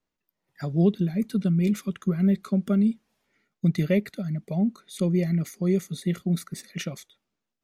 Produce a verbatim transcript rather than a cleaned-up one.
Er wurde Leiter der Melfort Granite Company und Direktor einer Bank sowie einer Feuerversicherungsgesellschaft.